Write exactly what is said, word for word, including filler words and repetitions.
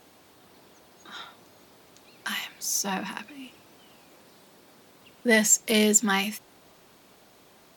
I am so happy. This is my